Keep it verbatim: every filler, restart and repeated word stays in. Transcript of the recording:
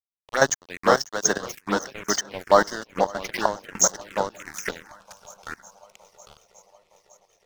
Gradually, most residents moved to a larger, more intelligent technology city.